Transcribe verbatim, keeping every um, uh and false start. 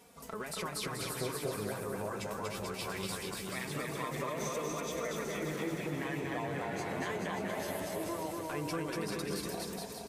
A restaurant serves four food and a large portion of Chinese food. So much for everything. nine dollars. nine dollars. I enjoy visiting this.